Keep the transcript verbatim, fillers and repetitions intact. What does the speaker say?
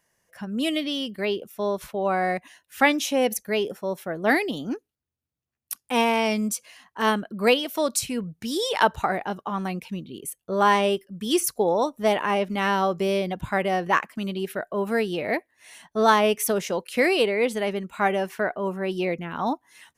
community, grateful for friendships, grateful for learning, and um, grateful to be a part of online communities like B-School that I've now been a part of that community for over a year, like Social Curators that I've been part of for over a year now,